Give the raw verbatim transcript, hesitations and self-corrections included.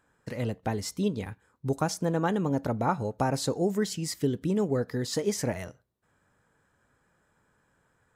Israel at Palestina, bukas na naman ang mga trabaho para sa overseas Filipino workers sa Israel.